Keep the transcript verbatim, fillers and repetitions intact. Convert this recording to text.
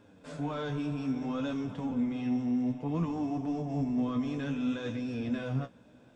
أفواههم ولم تؤمن قلوبهم ومن الذين